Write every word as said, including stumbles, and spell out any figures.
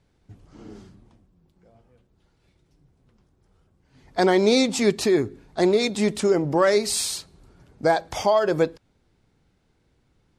And I need you to, I need you to embrace that part of it